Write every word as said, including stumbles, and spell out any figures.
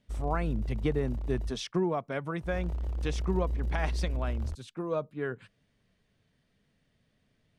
frame to get in, to, to screw up everything, to screw up your passing lanes, to screw up your